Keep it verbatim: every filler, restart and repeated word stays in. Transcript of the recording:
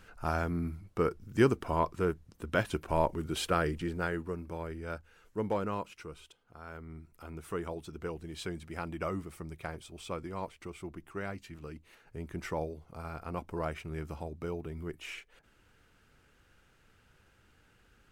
Um, but the other part, the the better part with the stage, is now run by uh, run by an arts trust, um, and the freehold of the building is soon to be handed over from the council. So the arts trust will be creatively in control uh, and operationally of the whole building, which